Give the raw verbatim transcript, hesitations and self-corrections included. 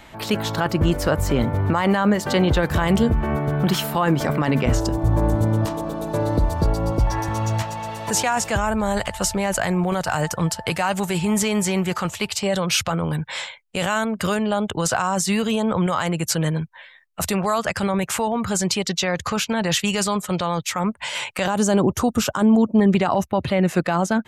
Klick-Strategie zu erzählen. Mein Name ist Jenny Joy Kreindl und ich freue mich auf meine Gäste. Das Jahr ist gerade mal etwas mehr als einen Monat alt und egal wo wir hinsehen, sehen wir Konfliktherde und Spannungen. Iran, Grönland, U S A, Syrien, um nur einige zu nennen. Auf dem World Economic Forum präsentierte Jared Kushner, der Schwiegersohn von Donald Trump, gerade seine utopisch anmutenden Wiederaufbaupläne für Gaza